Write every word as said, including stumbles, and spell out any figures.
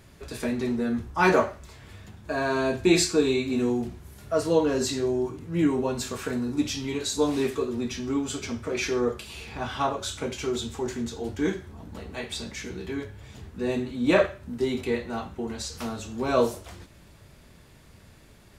defending them either. Uh, basically, you know, as long as, you know, reroll ones for friendly Legion units, as long as they've got the Legion rules, which I'm pretty sure Havocs, Predators and Forge Fiends all do, I'm like ninety percent sure they do, then yep, they get that bonus as well.